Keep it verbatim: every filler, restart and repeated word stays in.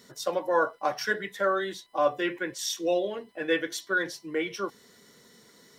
Some of our uh, tributaries, uh, they've been swollen and they've experienced major